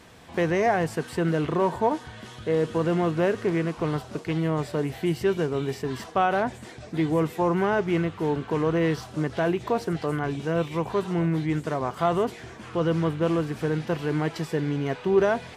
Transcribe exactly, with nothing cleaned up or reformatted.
P D, a excepción del rojo. Eh, podemos ver que viene con los pequeños orificios de donde se dispara. De igual forma viene con colores metálicos en tonalidades rojos muy muy bien trabajados. Podemos ver los diferentes remaches en miniatura.